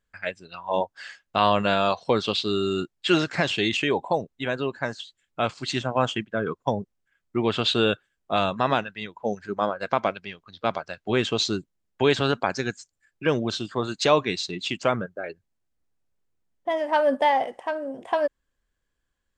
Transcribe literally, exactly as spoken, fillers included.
孩子，然后然后呢，或者说是就是看谁谁有空，一般都是看呃夫妻双方谁比较有空。如果说是呃妈妈那边有空，就妈妈在；爸爸那边有空，就爸爸带，不会说是不会说是把这个任务是说是交给谁去专门带的。但是他们带他们他们